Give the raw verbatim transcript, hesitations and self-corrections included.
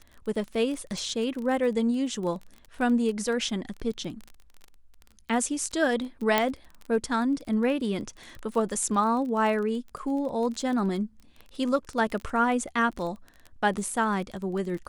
with a face a shade redder than usual from the exertion of pitching. As he stood, red, rotund, and radiant, before the small, wiry, cool old gentleman, he looked like a prize apple by the side of a withered